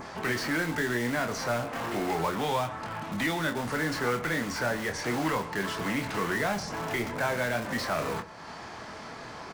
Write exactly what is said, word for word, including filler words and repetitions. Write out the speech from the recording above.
presidente de ENARSA, Hugo Balboa, dio una conferencia de prensa y aseguró que el suministro de gas está garantizado.